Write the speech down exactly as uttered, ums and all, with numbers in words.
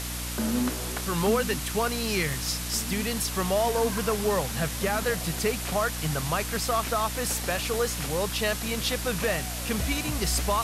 For more than twenty years, students from all over the world have gathered to take part in the Microsoft Office Specialist World Championship event, competing to spot